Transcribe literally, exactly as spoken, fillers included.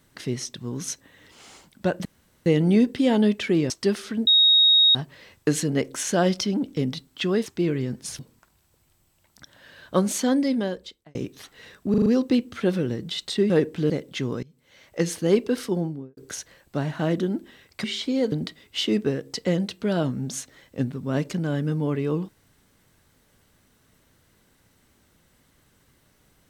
festivals. But their new piano trio is different, is an exciting and joyous experience. On Sunday, March eighth, we will be privileged to hope that joy as they perform works by Haydn, Schubert, Schubert and Brahms in the Waikanae Memorial.